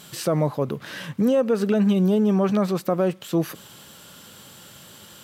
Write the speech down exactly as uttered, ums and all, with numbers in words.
z samochodu. Nie, bezwzględnie nie, nie można zostawiać psów